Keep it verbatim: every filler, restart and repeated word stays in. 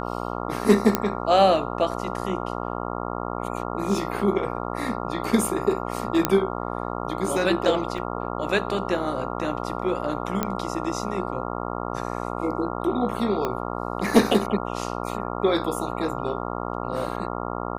Ah, party trick. Du coup, euh, du coup c'est... Il y a deux. Du coup, en ça fait, t'es un petit... En fait, toi, t'es un... t'es un petit peu un clown qui s'est dessiné, quoi. T'as tout compris, mon rêve. Toi et ton sarcasme, là. Ouais.